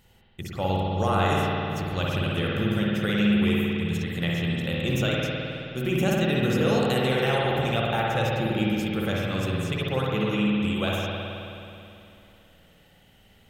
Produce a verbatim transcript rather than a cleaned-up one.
It's called Rise. It's a collection of their blueprint training with industry connections and insights. It was being tested in Brazil, and they are now opening up access to A B C professionals in Singapore, Italy, the U S,